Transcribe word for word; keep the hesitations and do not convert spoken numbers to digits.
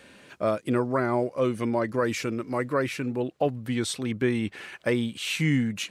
uh, in a row over migration. Migration will obviously be a huge